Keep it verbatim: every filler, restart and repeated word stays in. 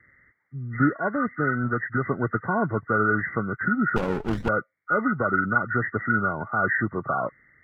The other thing that's different with the comic book that it is from the T V show is that everybody, not just the female, has superpowers.